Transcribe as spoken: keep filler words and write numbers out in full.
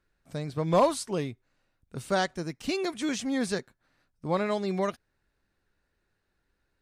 things, but mostly the fact that the king of Jewish music, the one and only Mordechai